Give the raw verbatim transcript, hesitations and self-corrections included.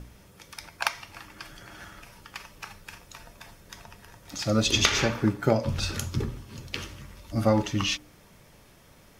So let's just check we've got a voltage